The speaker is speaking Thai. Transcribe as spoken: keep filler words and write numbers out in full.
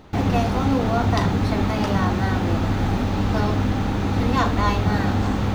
แกก็รู้ว่าแบบฉันพยายามมากเลยแล้วฉันอยากได้มาก